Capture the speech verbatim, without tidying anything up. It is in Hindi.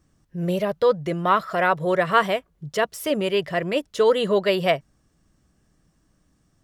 मेरा तो दिमाग खराब हो रहा है जब से मेरे घर में चोरी हो गई है।